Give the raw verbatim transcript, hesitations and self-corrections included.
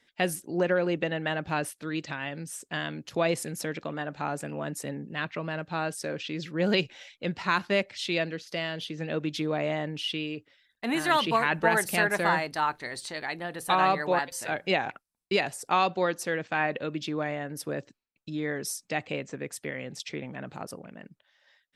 has literally been in menopause three times, um, twice in surgical menopause and once in natural menopause. So she's really empathic. She understands. She's an O B G Y N. She and these um, are all board, board certified doctors too. I noticed that all on your website. Are, yeah. Yes. All board certified O B G Y Ns with years, decades of experience treating menopausal women.